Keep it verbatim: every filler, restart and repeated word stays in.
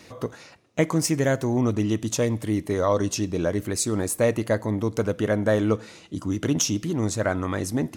È considerato uno degli epicentri teorici della riflessione estetica condotta da Pirandello, i cui principi non saranno mai smentiti